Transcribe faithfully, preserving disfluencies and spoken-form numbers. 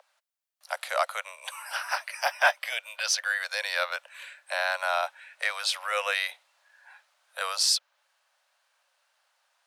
I, cu- I couldn't I couldn't disagree with any of it, and uh, it was really it was